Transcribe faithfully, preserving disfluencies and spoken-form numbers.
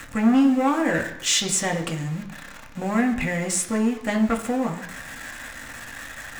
"Bring me water," she said again, more imperiously than before.